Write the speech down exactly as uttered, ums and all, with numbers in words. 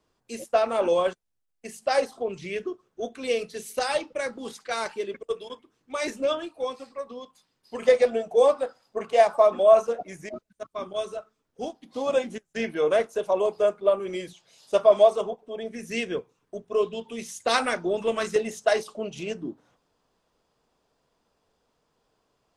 está na loja, está escondido, o cliente sai para buscar aquele produto, mas não encontra o produto. Por que que ele não encontra? Porque a famosa, existe essa famosa ruptura invisível, né? Que você falou tanto lá no início. Essa famosa ruptura invisível. O produto está na gôndola, mas ele está escondido.